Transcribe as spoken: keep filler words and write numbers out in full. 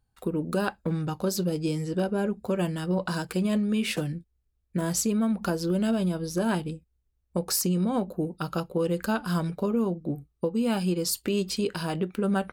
kuruga omu bakozi bagyenzi be abarikukora nabo aha Kenyan Mission naasiima omukazi we n'abanyabuzaare. Okusiima oku akakworeka aha mukoro ogu obu yahiire speech aha Diplomat